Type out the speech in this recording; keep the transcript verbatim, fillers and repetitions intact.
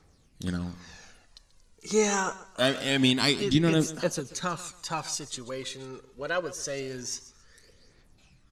You know. Yeah. I, I mean, I. It, do you know it's, what I'm? It's a tough, tough situation. What I would say is,